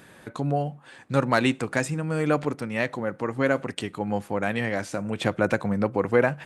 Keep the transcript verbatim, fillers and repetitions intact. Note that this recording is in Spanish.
Como normalito, casi no me doy la oportunidad de comer por fuera porque como foráneo se gasta mucha plata comiendo por fuera.